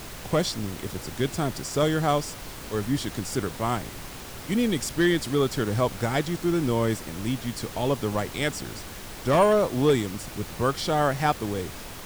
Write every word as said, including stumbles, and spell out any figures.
questioning if it's a good time to sell your house or if you should consider buying. You need an experienced realtor to help guide you through the noise and lead you to all of the right answers. Dara Williams with Berkshire Hathaway